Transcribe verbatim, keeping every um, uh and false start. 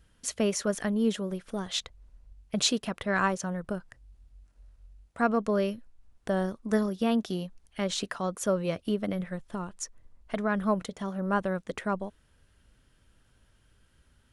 His face was unusually flushed, and she kept her eyes on her book. Probably the little Yankee, as she called Sylvia even in her thoughts, had run home to tell her mother of the trouble.